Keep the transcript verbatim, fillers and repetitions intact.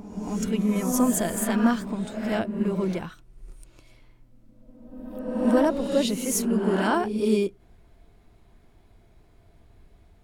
entre guillemets ensemble, ça, ça marque en tout cas le regard. Voilà pourquoi j'ai fait ce logo-là, et